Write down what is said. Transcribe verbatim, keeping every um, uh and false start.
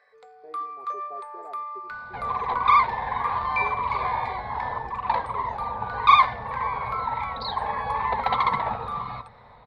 خیلی متشکرم که